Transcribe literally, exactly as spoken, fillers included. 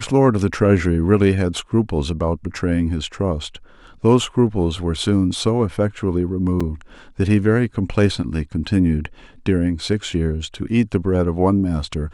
Lord of the Treasury really had scruples about betraying his trust. Those scruples were soon so effectually removed that he very complacently continued during six years to eat the bread of one master